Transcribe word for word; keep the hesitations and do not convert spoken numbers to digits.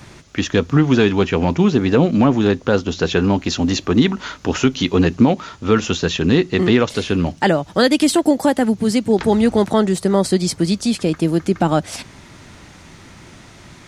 Puisque plus vous avez de voitures ventouses, évidemment, moins vous avez de places de stationnement qui sont disponibles pour ceux qui, honnêtement, veulent se stationner et mmh. payer leur stationnement. Alors, on a des questions concrètes à vous poser pour, pour mieux comprendre justement ce dispositif qui a été voté par...